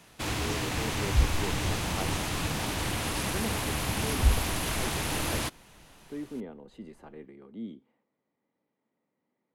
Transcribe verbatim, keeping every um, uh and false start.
というふうにあの指示されるより、